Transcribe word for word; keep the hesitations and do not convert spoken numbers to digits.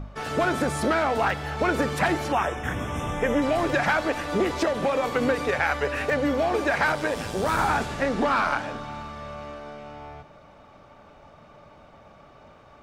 What does it smell like? What does it taste like? If you want it to happen, get your butt up and make it happen. If you want it to happen, rise and grind.